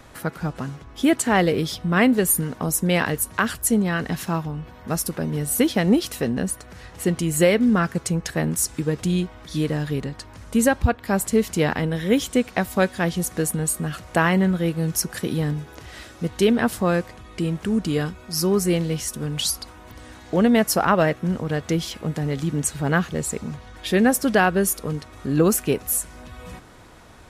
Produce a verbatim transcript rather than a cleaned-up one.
verkörpern. Hier teile ich mein Wissen aus mehr als achtzehn Jahren Erfahrung. Was du bei mir sicher nicht findest, sind dieselben Marketing-Trends, über die jeder redet. Dieser Podcast hilft dir, ein richtig erfolgreiches Business nach deinen Regeln zu kreieren. Mit dem Erfolg, den du dir so sehnlichst wünschst. Ohne mehr zu arbeiten oder dich und deine Lieben zu vernachlässigen. Schön, dass du da bist und los geht's!